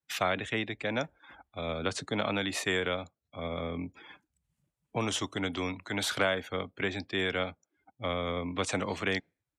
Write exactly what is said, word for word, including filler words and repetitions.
vaardigheden kennen. Uh, dat ze kunnen analyseren, um, onderzoek kunnen doen, kunnen schrijven, presenteren. Um, wat zijn de overeenkomsten